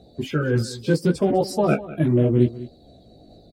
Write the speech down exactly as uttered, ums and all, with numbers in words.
I'm sure is just a total slut and nobody